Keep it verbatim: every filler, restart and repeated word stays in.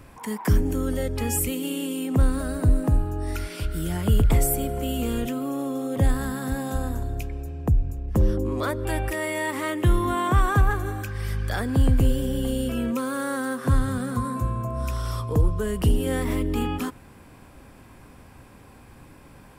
කඳුලට සීමා යයි ඇසිපියරුරා මතකය හැඬුවා තනිවීමහා ඔබ ගිය හැටි